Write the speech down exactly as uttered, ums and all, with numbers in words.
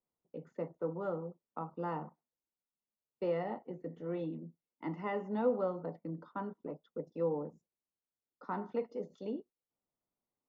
except the will of love. Fear is a dream and has no will that can conflict with yours. Conflict is sleep,